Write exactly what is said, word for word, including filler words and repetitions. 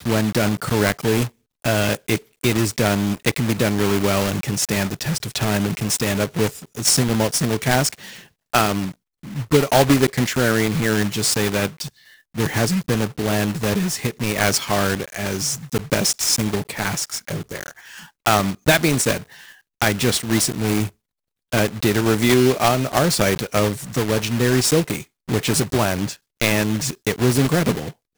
when done correctly, uh, it it is done. It can be done really well and can stand the test of time and can stand up with a single malt, single cask. Um, but I'll be the contrarian here and just say that there hasn't been a blend that has hit me as hard as the best single casks out there. Um, that being said, I just recently uh, did a review on our site of the legendary Silky, which is a blend, and it was incredible.